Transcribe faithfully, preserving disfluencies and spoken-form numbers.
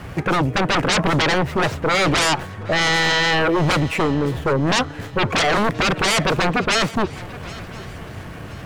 tanto altro dare sulla strega eh, e via dicendo, insomma, ok, perché? Perché anche questi